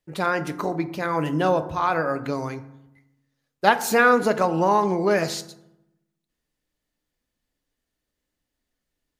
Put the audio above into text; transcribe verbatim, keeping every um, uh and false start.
time Jacoby Cowan and Noah Potter are going. That sounds like a long list.